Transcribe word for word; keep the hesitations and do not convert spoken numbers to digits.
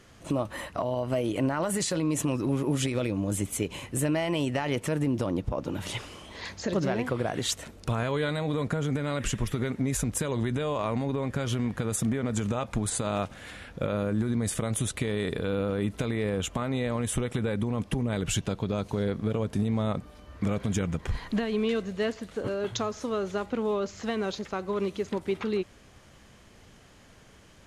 Ovaj, nalaziš, ali mi smo uživali u muzici. Za mene i dalje tvrdim Donje Podunavlje. Kod Velikog Gradišta. Pa evo, ja ne mogu da vam kažem da je najlepši, pošto ga nisam celog video, ali mogu da vam kažem kada sam bio na Đerdapu sa uh, ljudima iz Francuske, uh, Italije, Španije, oni su rekli da je Dunav tu najlepši, tako da ako je verovati njima, verovatno Đerdap. Da, i mi od deset uh, časova zapravo sve naše sagovornike smo pitali